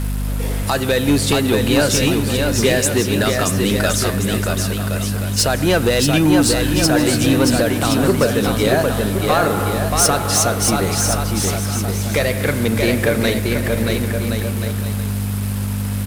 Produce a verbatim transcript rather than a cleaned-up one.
ਅੱਜ values change हो गया सी गैस के बिना काम नहीं कर सकते साडियां वैल्यूज़ साडे जीवन का ढंग बदल गया पर सच सच ही रहे कैरेक्टर मेनटेन करना ही करना ही करना ही